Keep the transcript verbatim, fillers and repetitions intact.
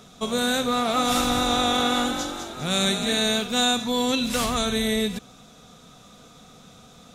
ببخش اگه قبول دارید